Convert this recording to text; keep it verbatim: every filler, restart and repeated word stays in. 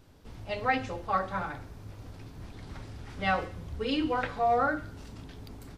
and Rachel part-time. Now, we work hard